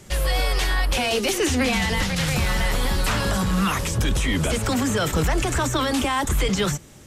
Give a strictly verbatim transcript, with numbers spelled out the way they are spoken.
Hey, this is Rihanna. Un max de tubes. C'est ce qu'on vous offre vingt-quatre heures sur vingt-quatre, sept jours.